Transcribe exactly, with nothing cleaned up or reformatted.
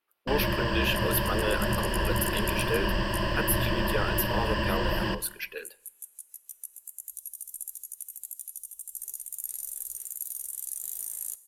Ursprünglich aus Mangel an Konkurrenz eingestellt, hat sich Lydia als wahre Perle herausgestellt.